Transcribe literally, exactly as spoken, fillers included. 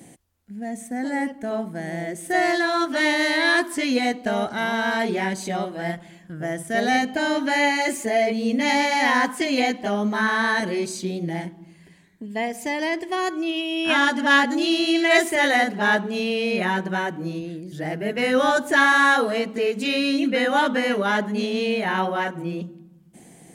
Wesele to weselowe, a czyje to, a Jasiowe. Wesele to weseline, a czyje to Marysine. Wesele dwa dni, a dwa dni, wesele dwa dni, a dwa dni. Żeby było cały tydzień, byłoby ładni, a ładni.